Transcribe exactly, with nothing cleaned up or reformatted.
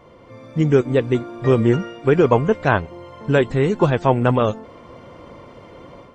Nhưng được nhận định vừa miếng với đội bóng đất Cảng, lợi thế của Hải Phòng nằm ở